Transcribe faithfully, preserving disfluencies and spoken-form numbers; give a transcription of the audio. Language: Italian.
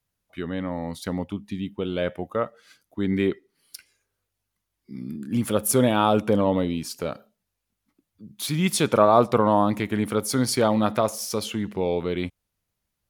più o meno siamo tutti di quell'epoca, quindi l'inflazione alta non l'ho mai vista. Si dice tra l'altro no, anche che l'inflazione sia una tassa sui poveri.